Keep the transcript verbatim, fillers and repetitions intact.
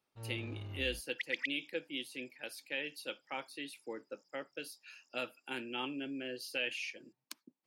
Is a technique of using cascades of proxies for the purpose of anonymization.